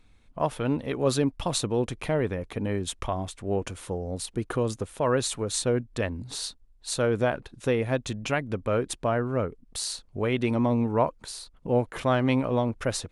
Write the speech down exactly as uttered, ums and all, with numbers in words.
Often it was impossible to carry their canoes past waterfalls because the forests were so dense, so that they had to drag the boats by ropes, wading among rocks or climbing along precipices.